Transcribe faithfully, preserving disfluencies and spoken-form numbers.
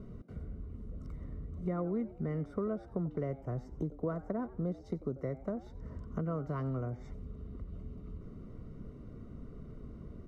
Hi ha huit mènsules completes i quatre més xicotetes en els angles.